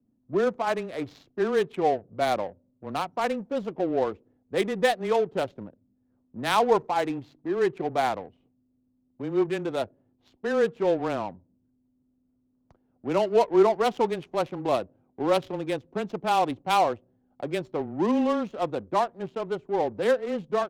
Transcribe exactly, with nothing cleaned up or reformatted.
We're fighting a spiritual battle. We're not fighting physical wars. They did that in the Old Testament. Now we're fighting spiritual battles. We moved into the spiritual realm. We don't, we don't wrestle against flesh and blood. We're wrestling against principalities, powers, against the rulers of the darkness of this world. There is darkness